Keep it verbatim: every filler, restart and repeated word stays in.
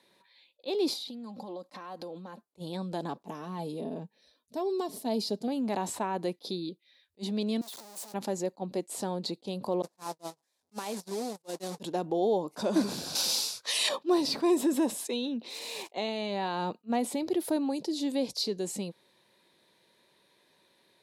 Eles tinham colocado uma tenda na praia. Então, uma festa tão engraçada que os meninos começaram a fazer competição de quem colocava mais uva dentro da boca. Umas coisas assim. É, mas sempre foi muito divertido, assim.